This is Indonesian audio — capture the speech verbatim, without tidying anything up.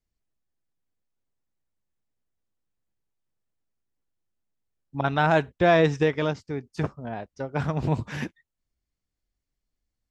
Mana ada S D kelas tujuh, ngaco kamu.